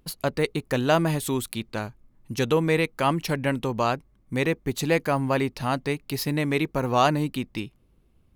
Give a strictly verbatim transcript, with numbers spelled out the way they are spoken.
ਅਤੇ ਇਕੱਲਾ ਮਹਿਸੂਸ ਕੀਤਾ ਜਦੋਂ ਮੇਰੇ ਕੰਮ ਛੱਡਣ ਤੋਂ ਬਾਅਦ ਮੇਰੇ ਪਿਛਲੇ ਕੰਮ ਵਾਲੀ ਥਾਂ 'ਤੇ ਕਿਸੇ ਨੇ ਮੇਰੀ ਪਰਵਾਹ ਨਹੀਂ ਕੀਤੀ।